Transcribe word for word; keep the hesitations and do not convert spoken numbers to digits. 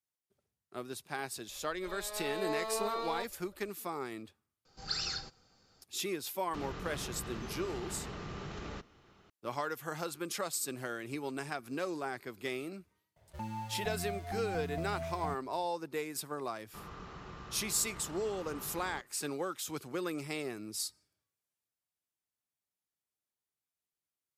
of this passage. Starting in verse ten, an excellent wife who can find? She is far more precious than jewels. The heart of her husband trusts in her, and he will have no lack of gain. She does him good and not harm all the days of her life. She seeks wool and flax and works with willing hands.